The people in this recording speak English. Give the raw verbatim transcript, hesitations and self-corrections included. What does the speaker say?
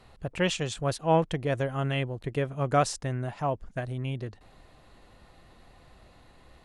Patricius was altogether unable to give Augustine the help that he needed.